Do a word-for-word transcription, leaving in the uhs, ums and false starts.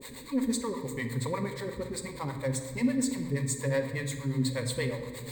historical figures. I want to make sure to put this in context. Emmett is convinced that his ruse has failed.